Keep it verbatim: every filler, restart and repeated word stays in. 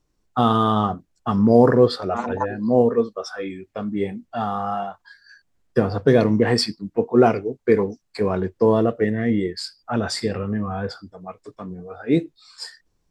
a, a Morros, a la playa de Morros, vas a ir también a, te vas a pegar un viajecito un poco largo, pero que vale toda la pena y es a la Sierra Nevada de Santa Marta también vas a ir.